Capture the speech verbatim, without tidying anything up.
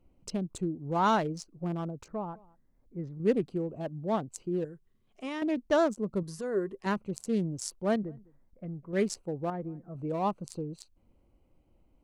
attempt to rise when on a trot is ridiculed at once here, and it does look absurd after seeing the splendid and graceful riding of the officers.